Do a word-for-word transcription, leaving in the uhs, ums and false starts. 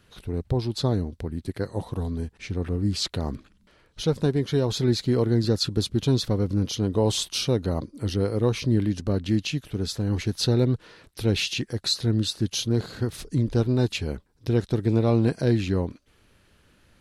które porzucają politykę ochrony środowiska. Szef największej australijskiej organizacji bezpieczeństwa wewnętrznego ostrzega, że rośnie liczba dzieci, które stają się celem treści ekstremistycznych w internecie. Dyrektor generalny A S I O